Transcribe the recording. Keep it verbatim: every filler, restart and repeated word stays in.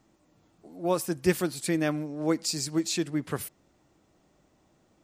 what's the difference between them? Which is which should we prefer?